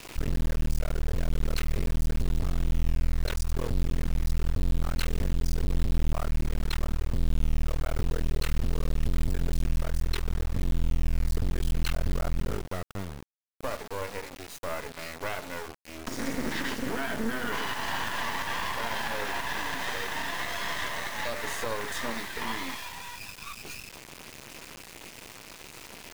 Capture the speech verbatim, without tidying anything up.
streaming every Saturday at eleven a.m. Central Time. That's twelve p.m. Eastern, nine a.m. Pacific, and five p.m. in London. No matter where you are in the world, send us your tracks to get them with you. Submission at rap nerd dot com. About to go ahead and get started, man. Rap Nerd Reviews. Rap Nerd. Rap Nerd Reviews, baby. Episode twenty-three.